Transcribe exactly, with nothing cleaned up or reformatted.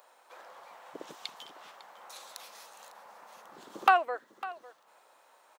Over. Over.